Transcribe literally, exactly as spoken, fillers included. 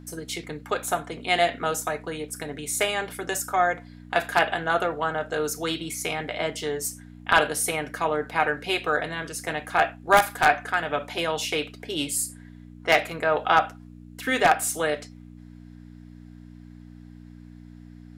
so that you can put something in it. Most likely it's going to be sand for this card. I've cut another one of those wavy sand edges out of the sand colored pattern paper, and then I'm just going to cut, rough cut, kind of a pail shaped piece that can go up through that slit.